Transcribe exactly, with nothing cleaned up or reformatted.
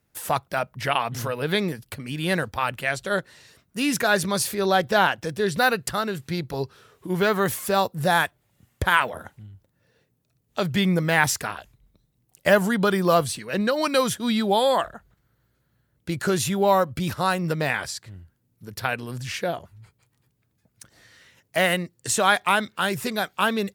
fucked up job for a living, a comedian or podcaster. These guys must feel like that, that there's not a ton of people who've ever felt that power of being the mascot. Everybody loves you, and no one knows who you are because you are behind the mask, mm. the title of the show. And so I, I'm, I think I'm, I'm in